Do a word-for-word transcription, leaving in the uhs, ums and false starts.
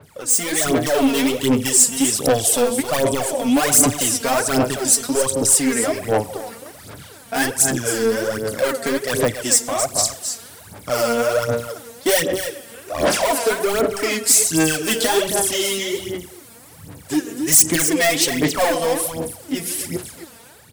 Syrian dominating in these cities also because of my cities. Gaziantep is close to Syrian border. And uh, earthquake affect these parts. Uh, yeah, after the earthquakes, uh, we can see the discrimination because of if